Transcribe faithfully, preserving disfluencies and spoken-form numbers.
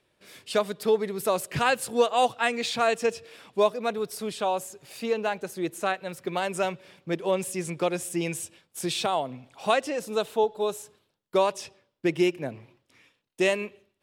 Ich hoffe, Tobi, du bist aus Karlsruhe auch eingeschaltet, wo auch immer du zuschaust. Vielen Dank, dass du dir Zeit nimmst, gemeinsam mit uns diesen Gottesdienst zu schauen. Heute ist unser Fokus Gott begegnen. Denn